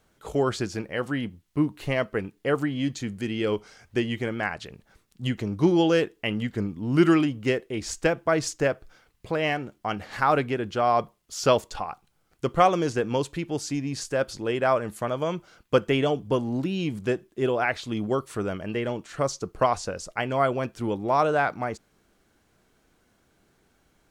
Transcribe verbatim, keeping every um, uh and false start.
courses and every boot camp and every YouTube video that you can imagine. You can Google it and you can literally get a step-by-step plan on how to get a job self-taught. The problem is that most people see these steps laid out in front of them, but they don't believe that it'll actually work for them and they don't trust the process. I know I went through a lot of that myself.